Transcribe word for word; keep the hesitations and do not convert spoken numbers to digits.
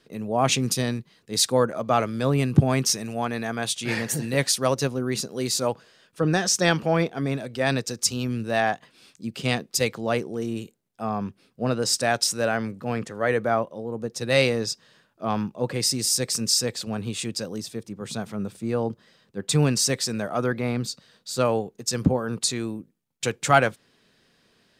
in Washington. They scored about a million points and won in M S G against the Knicks relatively recently. So from that standpoint, I mean, again, it's a team that you can't take lightly. Um, one of the stats that I'm going to write about a little bit today is um, O K C's six and six when he shoots at least fifty percent from the field. They're two and six in their other games. So it's important to to try to